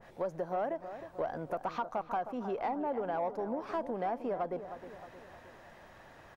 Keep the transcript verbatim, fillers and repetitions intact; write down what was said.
وازدهار، وأن تتحقق فيه آمالنا وطموحاتنا في غد.